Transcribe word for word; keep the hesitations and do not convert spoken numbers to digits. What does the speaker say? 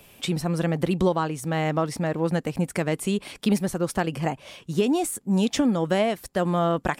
čím samozrejme driblovali sme, mali sme rôzne technické veci, kým sme sa dostali k hre. Je dnes niečo nové v tom